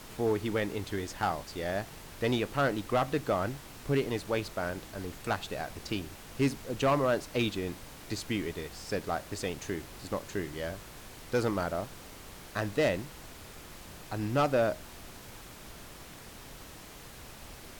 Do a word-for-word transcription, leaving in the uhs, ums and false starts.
before he went into his house, yeah? Then he apparently grabbed a gun, put it in his waistband, and then flashed it at the team. His uh, Ja Morant's agent disputed this, said like, this ain't true, it's not true, yeah? Doesn't matter. And then another